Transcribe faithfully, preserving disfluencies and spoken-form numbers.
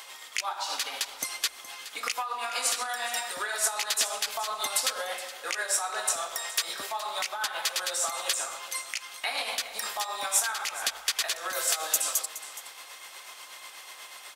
Watch me dance. You can follow me on Instagram at The Real Solento. You can follow me on Twitter at The Real Solento. And you can follow me on Vine at The Real Solento. And you can follow me on SoundCloud at The Real Solento.